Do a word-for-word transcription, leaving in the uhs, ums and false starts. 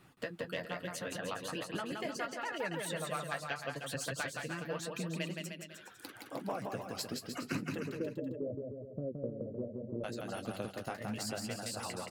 tökköjä tarvitseville lapsille. No miten sä oot pärjännyt siellä varhaiskasvatuksessa kaikki nämä vuosikymmenet? Vaihtoehtoisesti. Tai sanotaan, että tätä ei missään mielessä halua